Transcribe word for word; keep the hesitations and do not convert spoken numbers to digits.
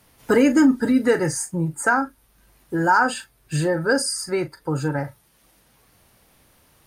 Preden pride resnica, laž že ves svet požre.